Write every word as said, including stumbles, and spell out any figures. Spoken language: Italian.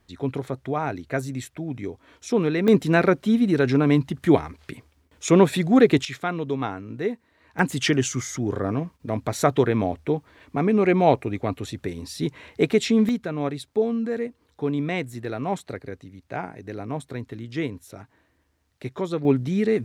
controfattuali, casi di studio, sono elementi narrativi di ragionamenti più ampi. Sono figure che ci fanno domande, anzi ce le sussurrano, da un passato remoto, ma meno remoto di quanto si pensi, e che ci invitano a rispondere con i mezzi della nostra creatività e della nostra intelligenza. Che cosa vuol dire